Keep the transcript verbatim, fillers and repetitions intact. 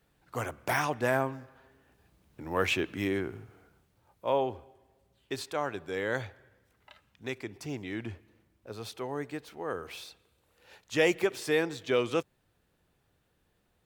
going to bow down and worship you. Oh, it started there, and it continued as the story gets worse. Jacob sends Joseph